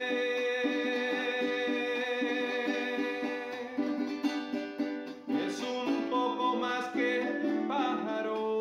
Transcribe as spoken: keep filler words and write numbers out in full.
Es un poco más que pájaro.